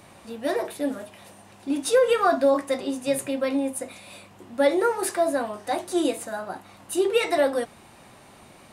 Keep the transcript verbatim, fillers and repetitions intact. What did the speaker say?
Ребенок всю ночь. Лечил его доктор из детской больницы. Больному сказал такие слова. Тебе, дорогой,